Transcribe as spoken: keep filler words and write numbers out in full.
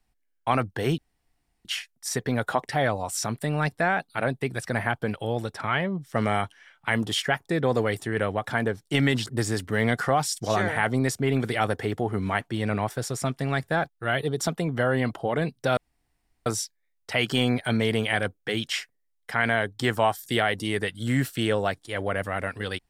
on a beach, sipping a cocktail or something like that. I don't think that's going to happen all the time from a I'm distracted all the way through to what kind of image does this bring across while sure. I'm having this meeting with the other people who might be in an office or something like that, right? If it's something very important, does taking a meeting at a beach kind of give off the idea that you feel like, yeah, whatever, I don't really